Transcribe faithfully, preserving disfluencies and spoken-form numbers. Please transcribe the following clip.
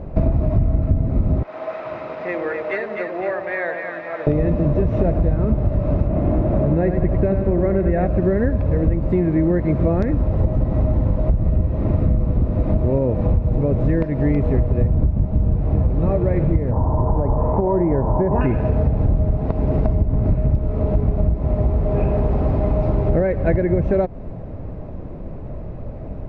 Okay, we're in the warm air. The engine just shut down. A nice successful run of the afterburner. Everything seems to be working fine. Whoa, it's about zero degrees here today. Not right here. It's like forty or fifty. Alright, I gotta go shut up.